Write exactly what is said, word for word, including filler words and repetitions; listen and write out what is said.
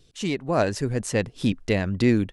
She it was who had said, "Heap damn dude."